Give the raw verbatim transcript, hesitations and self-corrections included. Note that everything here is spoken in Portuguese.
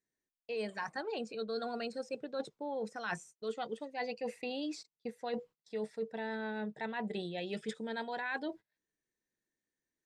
Exatamente. Eu dou normalmente eu sempre dou, tipo, sei lá, s- da última, última viagem que eu fiz, que foi que eu fui pra, pra Madrid. Aí eu fiz com meu namorado.